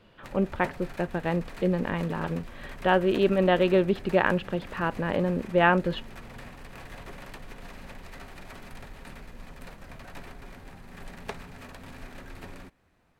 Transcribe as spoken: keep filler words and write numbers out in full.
und PraxisreferentInnen einladen, da sie eben in der Regel wichtige AnsprechpartnerInnen während des